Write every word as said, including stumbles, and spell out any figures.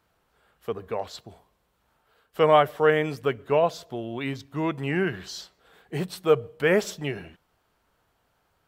for the gospel. For my friends, the gospel is good news. It's the best news.